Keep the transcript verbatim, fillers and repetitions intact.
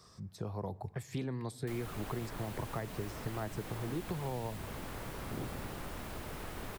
цього року. Фільм «Носоріг» в українському прокаті з сімнадцятого лютого.